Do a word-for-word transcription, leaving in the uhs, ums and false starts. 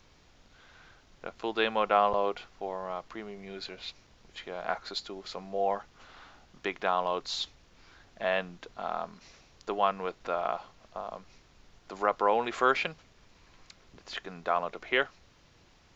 The full demo download for uh, premium users, which you get access to some more big downloads, and um, the one with uh, um, the wrapper only version that you can download up here.